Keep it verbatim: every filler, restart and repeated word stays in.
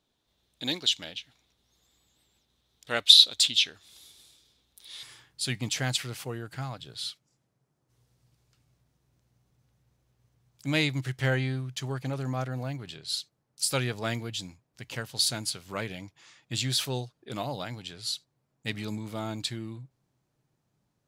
an English major, perhaps a teacher. So you can transfer to four-year colleges. It may even prepare you to work in other modern languages. Study of language and the careful sense of writing is useful in all languages. Maybe you'll move on to